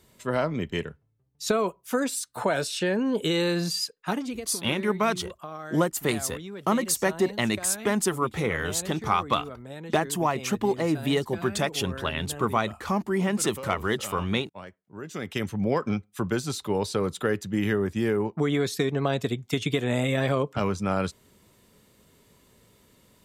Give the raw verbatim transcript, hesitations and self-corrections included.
for having me, Peter. So, first question is, how did you get to where and your budget? You Let's face now, it, unexpected and expensive repairs can pop up. That's why triple A vehicle protection plans provide comprehensive coverage for maintenance. I originally came from Wharton for business school, so it's great to be here with you. Were you a student of mine? Did, did you get an A, I hope? I was not a